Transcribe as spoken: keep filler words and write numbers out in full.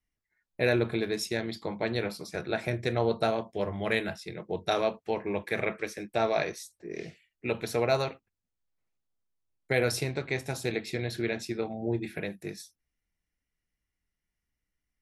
Era lo que le decía a mis compañeros, o sea, la gente no votaba por Morena, sino votaba por lo que representaba este López Obrador. Pero siento que estas elecciones hubieran sido muy diferentes.